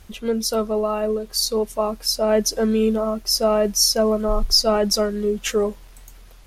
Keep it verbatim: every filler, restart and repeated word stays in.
Arrangements of allylic sulfoxides, amine oxides, selenoxides are neutral.